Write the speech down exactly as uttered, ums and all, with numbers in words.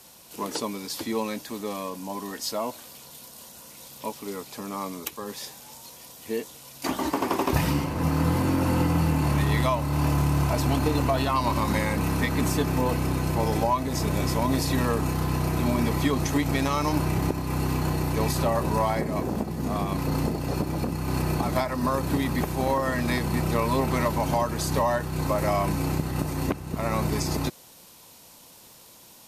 Run some of this fuel into the motor itself. Hopefully it'll turn on the first hit. There you go. That's one thing about Yamaha, man. They can sit for, for the longest, and as long as you're doing the fuel treatment on them, they'll start right up. Um, I've had a Mercury before, and they've, they're a little bit of a harder start, but um, I don't know, this is just